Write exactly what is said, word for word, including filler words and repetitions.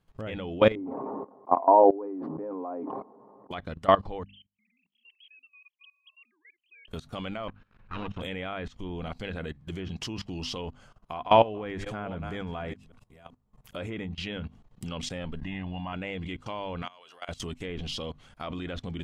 right. in a way, I always been like like a dark horse. Because coming out, I went to N A I A school and I finished at a Division two school, so I always kind of been like a hidden gem. You know what I'm saying? But then when my name get called, and I always rise to occasion. So I believe that's gonna be the